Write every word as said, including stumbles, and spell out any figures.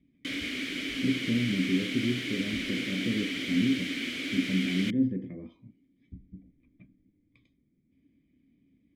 Esto le impidió seguir fuera por parte de sus amigos y compañeros de trabajo.